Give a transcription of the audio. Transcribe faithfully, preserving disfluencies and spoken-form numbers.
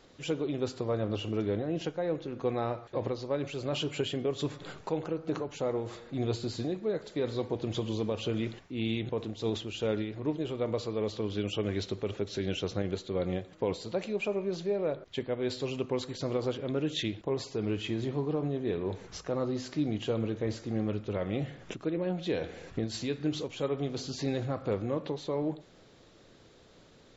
inwestowania w naszym regionie. Oni czekają tylko na opracowanie przez naszych przedsiębiorców konkretnych obszarów inwestycyjnych, bo jak twierdzą po tym, co tu zobaczyli i po tym, co usłyszeli, również od ambasadora Stanów Zjednoczonych, jest to perfekcyjny czas na inwestowanie w Polsce. Takich obszarów jest wiele. Ciekawe jest to, że do Polski chcą wracać emeryci. Polscy emeryci, jest ich ogromnie wielu, z kanadyjskimi czy amerykańskimi emeryturami, tylko nie mają gdzie. Więc jednym z obszarów inwestycyjnych na pewno to są